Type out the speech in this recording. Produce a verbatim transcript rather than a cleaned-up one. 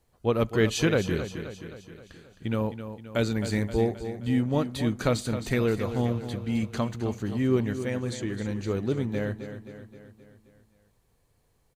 What upgrade should I do? You know, as an example, you want to custom tailor the home to be comfortable for you and your family, so you're going to enjoy living there.